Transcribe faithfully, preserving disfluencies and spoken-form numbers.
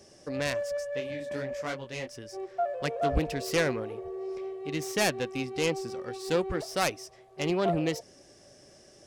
for masks they use during tribal dances, like the winter ceremony. It is said that these dances are so precise, anyone who missed